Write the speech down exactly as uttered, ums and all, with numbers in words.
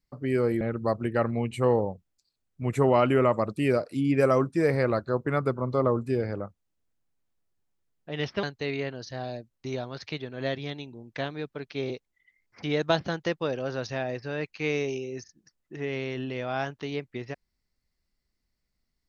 rápido y va a aplicar mucho, mucho value a la partida. Y de la ulti de Gela, ¿qué opinas de pronto de la ulti de Gela? En este bastante bien, o sea, digamos que yo no le haría ningún cambio porque sí es bastante poderosa, o sea, eso de que es- se levante y empiece